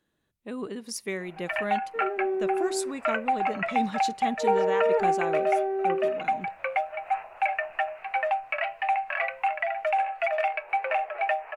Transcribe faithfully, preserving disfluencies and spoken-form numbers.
It, it was very different. The first week I really didn't pay much attention to that because I was overwhelmed.